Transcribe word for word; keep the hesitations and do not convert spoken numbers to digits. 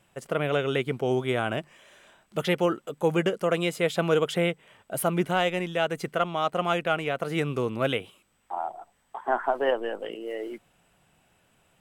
ചലച്ചിത്രമേളകളിലേക്കും പോവുകയാണ്. പക്ഷേ ഇപ്പോൾ കോവിഡ് തുടങ്ങിയ ശേഷം ഒരുപക്ഷെ സംവിധായകനില്ലാതെ ചിത്രം മാത്രമായിട്ടാണ് യാത്ര ചെയ്യുന്നത് തോന്നുന്നു അല്ലേ? അതെ അതെ അതെ